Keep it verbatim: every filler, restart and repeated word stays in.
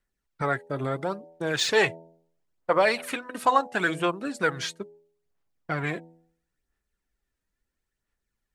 karakterlerden. Ee, şey, ya ben ilk filmini falan televizyonda izlemiştim. Yani